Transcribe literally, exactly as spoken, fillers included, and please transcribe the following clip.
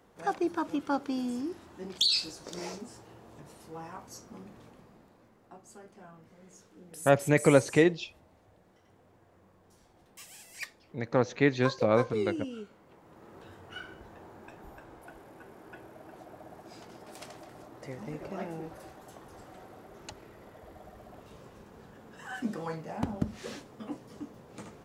Puppy, puppy, puppy. Then he takes his wings and flaps them upside down. That's Nicolas Cage. Nicolas Cage just عارف اللي There they go. Going down.